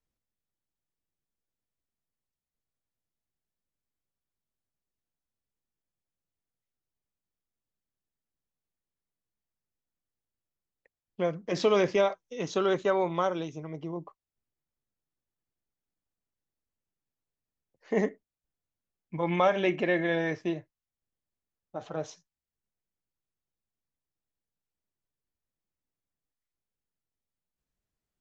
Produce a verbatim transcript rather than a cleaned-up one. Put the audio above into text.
Claro, eso lo decía, eso lo decía Bob Marley, si no me equivoco. Bob Marley creo que le decía la frase.